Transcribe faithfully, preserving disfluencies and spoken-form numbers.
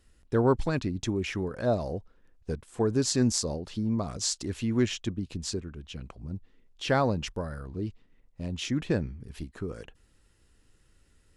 There were plenty to assure L that for this insult he must, if he wished to be considered a gentleman, challenge Brierly and shoot him if he could.